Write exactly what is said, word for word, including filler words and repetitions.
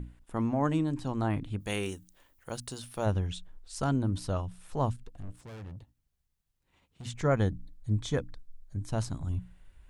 From morning until night he bathed, dressed his feathers, sunned himself, fluffed and flirted. He strutted and chipped incessantly.